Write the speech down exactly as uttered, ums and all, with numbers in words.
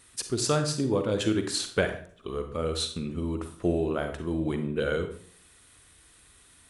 It's precisely what I should expect of a person who would fall out of a window.